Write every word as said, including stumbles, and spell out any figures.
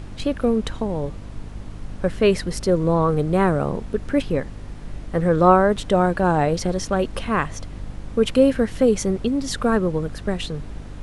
She had grown tall. Her face was still long and narrow, but prettier, and her large dark eyes had a slight cast, which gave her face an indescribable expression.